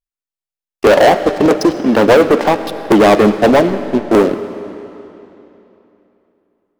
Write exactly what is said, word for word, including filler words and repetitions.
Der Ort befindet sich in der Woiwodschaft Bejave in Pommern in Polen.